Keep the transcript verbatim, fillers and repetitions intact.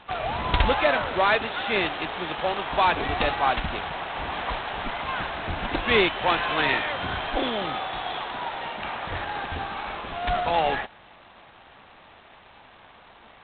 Look at him drive his chin into his opponent's body with that body kick. Big punch lands. Boom. Oh.